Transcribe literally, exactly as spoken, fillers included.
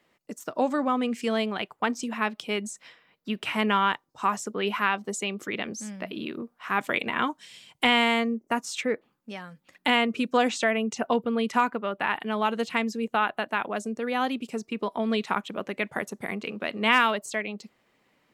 It's the overwhelming feeling like once you have kids, you cannot possibly have the same freedoms mm. that you have right now. And that's true. Yeah. And people are starting to openly talk about that. And a lot of the times we thought that that wasn't the reality because people only talked about the good parts of parenting. But now it's starting to